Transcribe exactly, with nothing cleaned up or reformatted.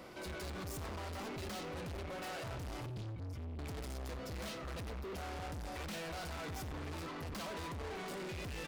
बनाया